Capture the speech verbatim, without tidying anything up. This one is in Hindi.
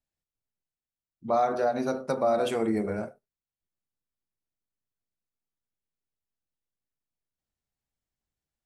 बाहर जा नहीं सकता, बारिश हो रही है भैया।